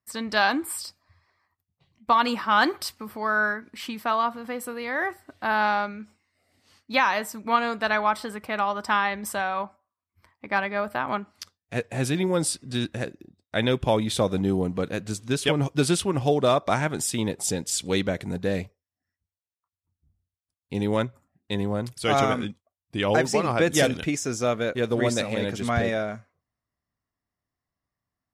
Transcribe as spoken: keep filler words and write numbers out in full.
Kirsten Dunst, Bonnie Hunt before she fell off the face of the earth. Um, yeah, it's one that I watched as a kid all the time, so I gotta go with that one. Has anyone? I know, Paul, you saw the new one, but does this yep. one does this one hold up? I haven't seen it since way back in the day. Anyone? Anyone? Sorry, um, the old I've one. I've seen bits yeah, and pieces of it. Yeah, the one that Hannah just my. Uh,